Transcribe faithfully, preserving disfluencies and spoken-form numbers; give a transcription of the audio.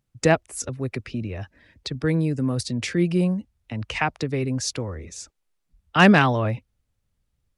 depths of Wikipedia to bring you the most intriguing and captivating stories. I'm Alloy.